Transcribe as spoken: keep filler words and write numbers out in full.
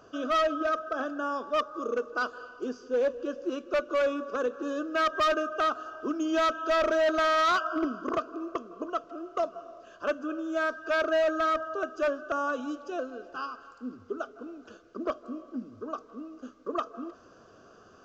हो या पहना हो कुर्ता, इससे किसी को कोई फर्क न पड़ता। दुनिया करेला अरे दुनिया करेला तो चलता ही चलता।